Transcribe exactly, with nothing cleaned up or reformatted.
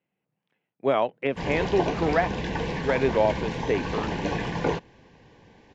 Well, if handled correctly, shredded office paper is